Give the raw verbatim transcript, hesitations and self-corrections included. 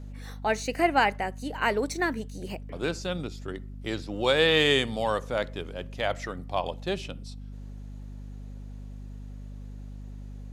और शिखर वार्ता की आलोचना भी की है। This industry is way more effective at capturing politicians